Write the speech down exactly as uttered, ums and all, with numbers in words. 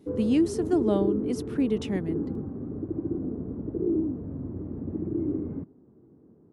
The use of the loan is predetermined.